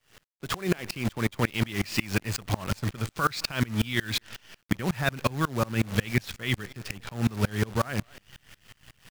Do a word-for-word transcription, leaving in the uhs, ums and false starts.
The twenty nineteen twenty twenty N B A season is upon us, and for the first time in years, we don't have an overwhelming Vegas favorite to take home the Larry O'Brien.